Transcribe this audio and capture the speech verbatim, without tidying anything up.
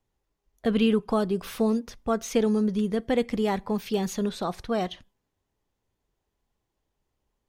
Abrir o código-fonte pode ser uma medida para criar confiança no software.